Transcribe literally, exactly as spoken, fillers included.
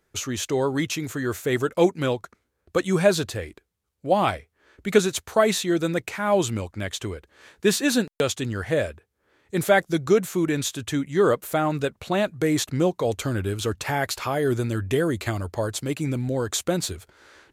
grocery store reaching for your favorite oat milk, but you hesitate. Why? Because it's pricier than the cow's milk next to it. This isn't just in your head. In fact, the Good Food Institute Europe found that plant-based milk alternatives are taxed higher than their dairy counterparts, making them more expensive.